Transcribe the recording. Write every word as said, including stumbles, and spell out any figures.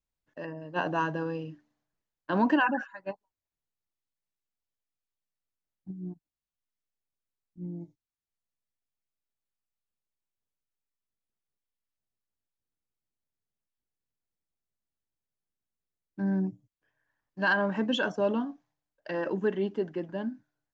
آه لا، ده عدوية. انا ممكن اعرف حاجات. مم. مم. مم. لا انا ما بحبش أصالة. اوفر ريتد جدا.